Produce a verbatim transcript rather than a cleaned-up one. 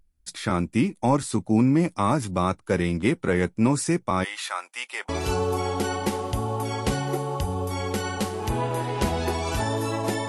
शांति और सुकून में आज बात करेंगे प्रयत्नों से पाई शांति के बारे में।